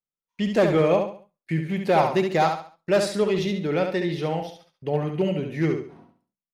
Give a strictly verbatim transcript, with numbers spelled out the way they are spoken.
Pythagore, puis plus tard Descartes, placent l'origine de l'intelligence dans le don de Dieu.